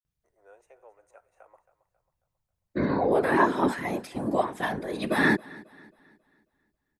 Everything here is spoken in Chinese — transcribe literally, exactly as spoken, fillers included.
你能先跟我们讲一下吗？嗯，我的爱好还挺广泛的，一般